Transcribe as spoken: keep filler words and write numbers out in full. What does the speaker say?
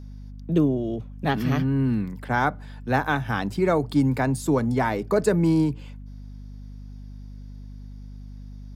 ดูนะคะอืมครับและอาหารที่เรากินกันส่วนใหญ่ก็จะมี